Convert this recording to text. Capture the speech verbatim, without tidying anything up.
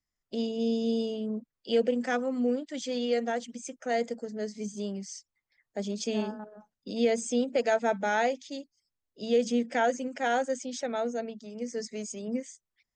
E, e eu brincava muito de andar de bicicleta com os meus vizinhos. A gente Ah, ia assim, pegava a bike, ia de casa em casa, assim, chamar os amiguinhos, os vizinhos.